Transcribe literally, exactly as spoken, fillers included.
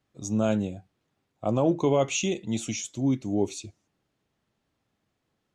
Знание, а наука вообще не существует вовсе.